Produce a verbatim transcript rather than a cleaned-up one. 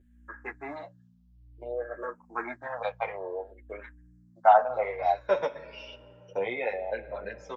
किसी ये मतलब बगीचे में बैठा ही हुआ, बिल्कुल गार्डन लगेगा। सही है यार, गार्डन तो